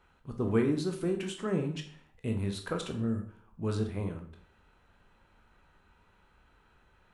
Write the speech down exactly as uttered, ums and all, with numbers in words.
But the ways of fate are strange, and his customer was at hand.